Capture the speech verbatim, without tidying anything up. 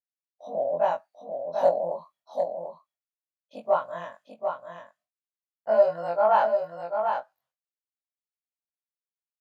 โอ้โฮแบบโอ้โฮแบบโอ้โฮผิดหวังอะผิดหวังอะเออแล้วก็แบบเออแล้วก็แบบ